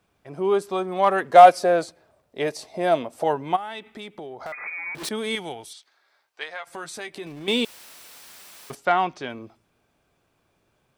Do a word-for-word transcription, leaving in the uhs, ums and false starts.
And who is the living water? God says, it's Him. For my people have two evils. They have forsaken me, the fountain